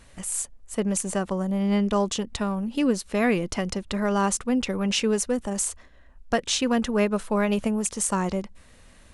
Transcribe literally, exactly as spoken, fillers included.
"Yes," said Missus Evelyn in an indulgent tone. "He was very attentive to her last winter when she was with us, but she went away before anything was decided.